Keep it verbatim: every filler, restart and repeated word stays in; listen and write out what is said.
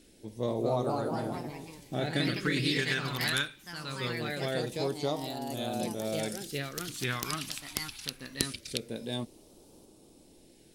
of uh, water right now. I kind of preheated it a little bit. So we'll fire the torch up and uh, see how it runs. See how it runs. Set that down. Set that down. Set that down.